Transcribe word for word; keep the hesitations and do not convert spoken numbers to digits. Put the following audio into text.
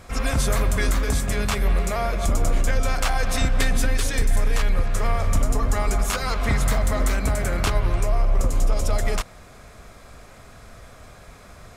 On the bitch, let's get a nigga Minaj. That little I G bitch ain't shit for the in the car. Fuck around in the side piece, pop out that night and double lock. Talk, talk, get